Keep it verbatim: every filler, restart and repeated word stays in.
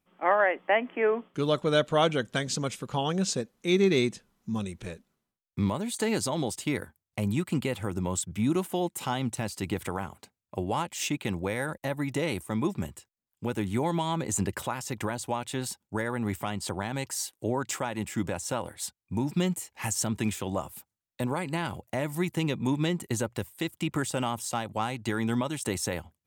All right. Thank you. Good luck with that project. Thanks so much for calling us at eight eight eight, money pit. Mother's Day is almost here, and you can get her the most beautiful time-tested gift around, a watch she can wear every day from Movement. Whether your mom is into classic dress watches, rare and refined ceramics, or tried-and-true bestsellers, Movement has something she'll love. And right now, everything at Movement is up to fifty percent off site-wide during their Mother's Day sale.